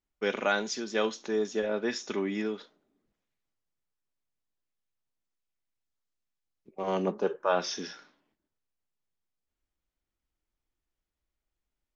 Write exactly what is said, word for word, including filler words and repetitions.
Pues rancios ya ustedes, ya destruidos. No, no te pases.